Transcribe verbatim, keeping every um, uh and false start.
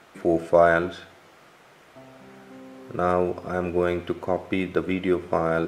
four files. Now I am going to copy the video file